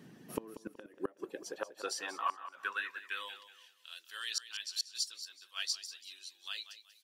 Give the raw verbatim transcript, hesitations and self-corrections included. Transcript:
photosynthetic replicants. It helps us in our ability to build uh, various kinds of systems and devices that use light